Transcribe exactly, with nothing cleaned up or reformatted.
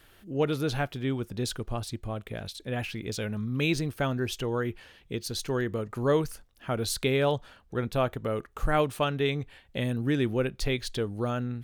What does this have to do with the Disco Posse podcast? It actually is an amazing founder story. It's a story about growth, how to scale. We're going to talk about crowdfunding and really what it takes to run